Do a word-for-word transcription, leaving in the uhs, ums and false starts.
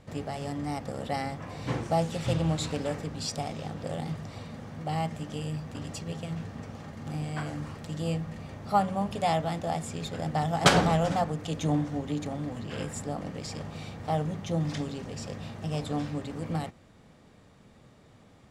بیان ندارن، بلکه خیلی مشکلات بیشتری هم دارن. بعد دیگه دیگه چی بگم، دیگه خانمام که در بند و اسیر شدن، برای اصلا قرار نبود که جمهوری جمهوری اسلامی بشه، قرار بود جمهوری بشه. اگر جمهوری بود مرد